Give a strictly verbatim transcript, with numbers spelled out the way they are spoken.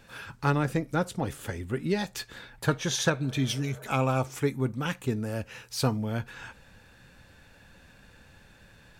And I think that's my favourite yet. Touch of seventies a la Fleetwood Mac in there somewhere.